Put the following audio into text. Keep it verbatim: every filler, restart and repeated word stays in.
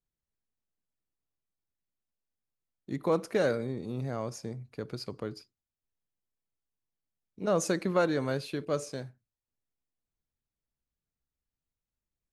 E quanto que é em, em real, assim, que a pessoa pode. Não, sei que varia, mas tipo assim.